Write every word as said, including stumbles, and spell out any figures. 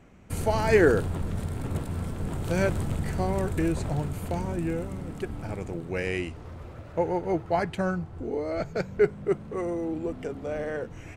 Fire! That car is on fire. Get out of the way. Oh, oh, oh, wide turn. Whoa, look at there.